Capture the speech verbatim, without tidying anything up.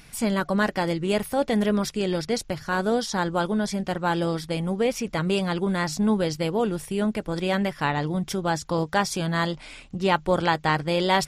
En la comarca del Bierzo tendremos cielos despejados, salvo algunos intervalos de nubes y también algunas nubes de evolución que podrían dejar algún chubasco ocasional ya por la tarde. Las